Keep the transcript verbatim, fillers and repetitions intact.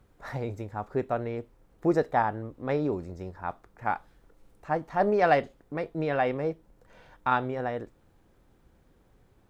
ไปจริงๆครับคือตอนนี้ผู้จัดการไม่อยู่จริงๆครับถ้าถ้าถ้ามีอะไรไม่มีอะไรไม่อ่ามีอะไร